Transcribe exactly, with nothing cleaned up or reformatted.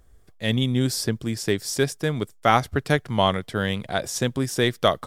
any new SimpliSafe system with Fast Protect monitoring at simply safe dot